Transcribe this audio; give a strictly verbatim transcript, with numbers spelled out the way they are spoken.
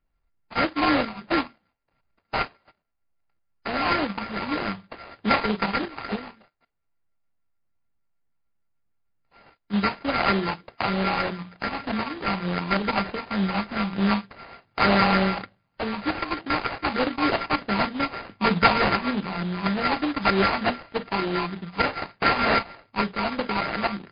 بصي هقولك آه، انا كمان يعني برضه حسيت ان مثلا ايه آه، ان في حاجات مثلا برضه احنا شبابنا متدلعين، يعني هي لازم تدلعها بس في الفيديوهات والكلام ده تبقى